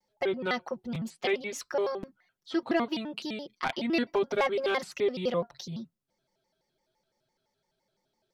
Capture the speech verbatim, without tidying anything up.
pred nákupným strediskom, cukrovinky a iné potravinárske výrobky.